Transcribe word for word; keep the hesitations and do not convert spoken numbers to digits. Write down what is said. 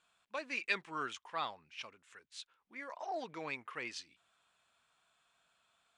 By the Emperor's crown, shouted Fritz. We are all going crazy.